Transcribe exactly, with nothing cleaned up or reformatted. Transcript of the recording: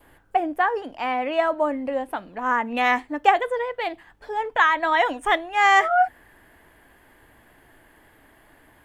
เป็นเจ้าหญิงแอเรียลบนเรือสำราญไงแล้วแกก็จะได้เป็นเพื่อนปลาน้อยของฉันไง